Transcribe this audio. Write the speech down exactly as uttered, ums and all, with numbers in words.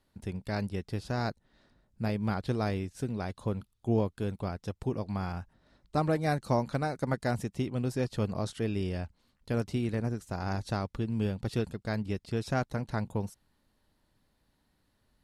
ถึงการเหยียดเชื้อชาติในมหาวิทยาลัยซึ่งหลายคนกลัวเกินกว่าจะพูดออกมาตามรายงานของคณะกรรมการสิทธิมนุษยชนออสเตรเลียเจ้าหน้าที่และนักศึกษาชาวพื้นเมืองเผชิญกับการเหยียดเชื้อชาติทั้งทางโครง